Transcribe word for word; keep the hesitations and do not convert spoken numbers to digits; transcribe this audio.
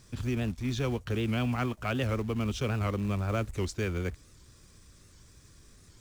خذينا نتيجه وقري معاه ومعلق عليها ربما نشرها نهار من النهارات كاستاذ هذاك